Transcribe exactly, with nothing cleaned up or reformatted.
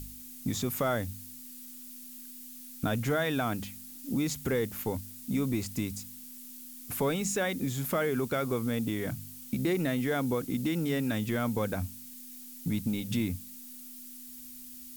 Yusufari na dry land we spread for Yobe State. For inside Yusufari local government area, e dey Nigerian but e dey near Nigerian border with Niger.